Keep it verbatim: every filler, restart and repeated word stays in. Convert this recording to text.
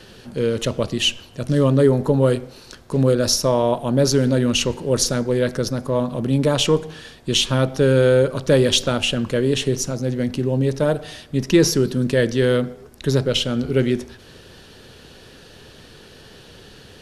ö, csapat is. Tehát nagyon-nagyon komoly, komoly lesz a, a mezőny, nagyon sok országból érkeznek a, a bringások, és hát ö, a teljes táv sem kevés, hétszáznegyven kilométer. Mi itt készültünk egy ö, közepesen rövid